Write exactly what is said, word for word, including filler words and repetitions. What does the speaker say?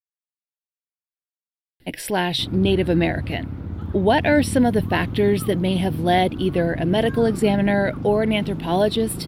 slash Native American. What are some of the factors that may have led either a medical examiner or an anthropologist